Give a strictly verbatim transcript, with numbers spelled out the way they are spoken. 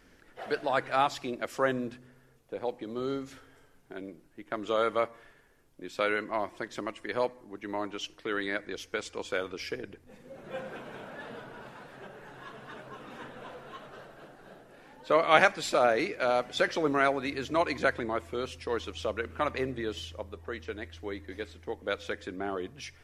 A bit like asking a friend to help you move, and he comes over and you say to him, "Oh, thanks so much for your help. Would you mind just clearing out the asbestos out of the shed?" So I have to say, uh, sexual immorality is not exactly my first choice of subject. I'm kind of envious of the preacher next week who gets to talk about sex in marriage.